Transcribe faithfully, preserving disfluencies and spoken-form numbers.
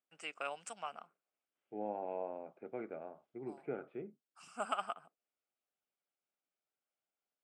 문제일까요? 엄청 많아. 와, 대박이다. 이걸 어. 어떻게 알았지?